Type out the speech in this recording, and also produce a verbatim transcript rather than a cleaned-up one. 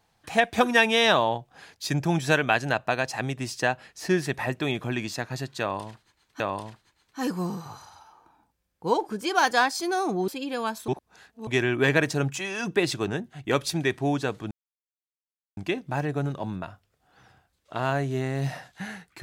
태평양이에요. 진통주사를 맞은 아빠가 잠이 드시자 슬슬 발동이 걸리기 시작하셨죠. 아이고, 그 집 아저씨는 옷을 이래 왔어. 고개를 외가리처럼 쭉 빼시고는 옆 침대 보호자분께 말을 거는 엄마. 아, 예.